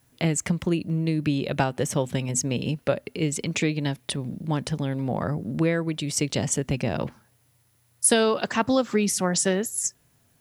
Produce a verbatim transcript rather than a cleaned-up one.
as complete newbie about this whole thing as me, but is intrigued enough to want to learn more, where would you suggest that they go? So a couple of resources.